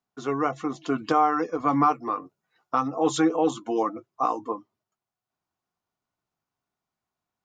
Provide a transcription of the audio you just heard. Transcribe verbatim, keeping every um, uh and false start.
is a reference to Diary of a Madman, an Ozzy Osbourne album.